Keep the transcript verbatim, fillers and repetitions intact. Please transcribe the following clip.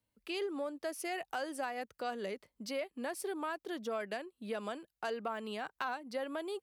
वकील मोंतासेर अल ज़ायत कहलथि जे नस्र मात्र जॉर्डन, यमन, अल्बानिया आ जर्मनीक